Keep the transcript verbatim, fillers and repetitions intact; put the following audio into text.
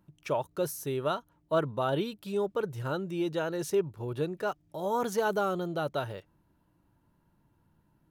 चौकस सेवा और बारीकियों पर ध्यान दिए जाने से भोजन का और ज़्यादा आनंद आता है।